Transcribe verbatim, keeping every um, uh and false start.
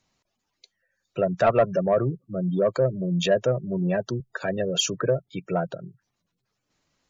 Plantar blat de moro, mandioca, mongeta, moniato, canya de sucre i plàtan.